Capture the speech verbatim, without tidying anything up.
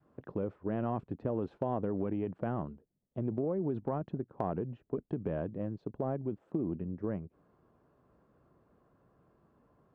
Cliff ran off to tell his father what he had found, and the boy was brought to the cottage, put to bed, and supplied with food and drink.